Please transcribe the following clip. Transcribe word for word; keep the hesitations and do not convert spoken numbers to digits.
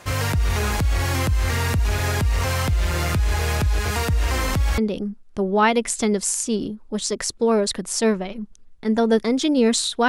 The wide extent of sea which the explorers could survey, and though the engineers swept